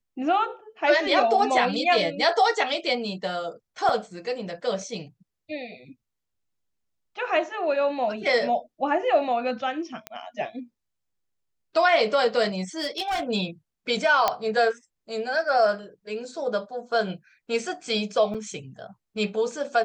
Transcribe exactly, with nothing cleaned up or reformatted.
你说还是你要多讲一点，你要多讲一点你的特质跟你的个性。嗯，就还是我有某一某，我还是有某一个专长啊，这样。对对对，你是因为你比较你的你的那个灵数的部分，你是集中型的，你不是分